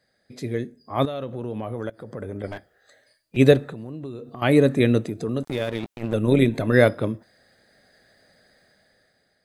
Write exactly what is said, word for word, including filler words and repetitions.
முயற்சிகள் ஆதாரபூர்வமாக விளக்கப்படுகின்றன. இதற்கு முன்பு ஆயிரத்தி எண்ணூற்றி தொண்ணூற்றி ஆறில் இந்த நூலின் தமிழாக்கம்